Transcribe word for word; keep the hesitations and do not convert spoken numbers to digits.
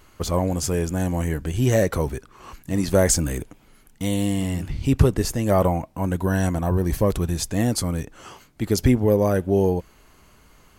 which I don't want to say his name on here, but he had COVID and he's vaccinated. And he put this thing out on, on the gram, and I really fucked with his stance on it because people were like, well,